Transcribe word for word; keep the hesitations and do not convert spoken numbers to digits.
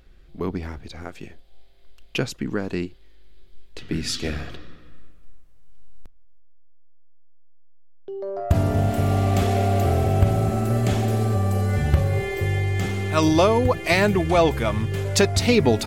we'll be happy to have you. Just be ready to be scared. Hello and welcome to Tabletop.